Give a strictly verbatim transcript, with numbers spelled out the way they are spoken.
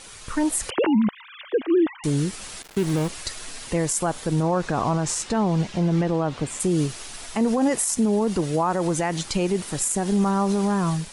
Prince Sea, he looked. There slept the Norka on a stone in the middle of the sea, and when it snored, the water was agitated for seven miles around.